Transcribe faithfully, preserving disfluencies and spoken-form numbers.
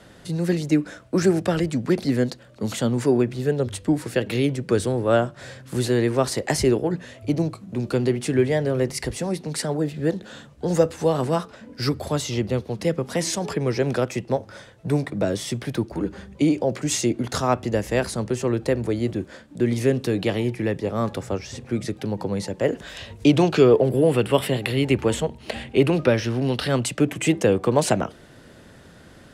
Une nouvelle vidéo où je vais vous parler du web event. Donc c'est un nouveau web event un petit peu où il faut faire griller du poisson. Voilà, vous allez voir, c'est assez drôle. Et donc, donc comme d'habitude, le lien est dans la description. Et donc c'est un web event. On va pouvoir avoir, je crois, si j'ai bien compté, à peu près cent primogèmes gratuitement. Donc bah c'est plutôt cool. Et en plus c'est ultra rapide à faire. C'est un peu sur le thème, vous voyez, de, de l'event guerrier du labyrinthe. Enfin je sais plus exactement comment il s'appelle. Et donc euh, en gros on va devoir faire griller des poissons. Et donc bah je vais vous montrer un petit peu tout de suite euh, comment ça marche.